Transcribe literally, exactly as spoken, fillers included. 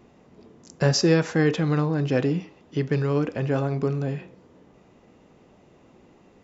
S A F Ferry Terminal and Jetty Eben Road and Jalan Boon Lay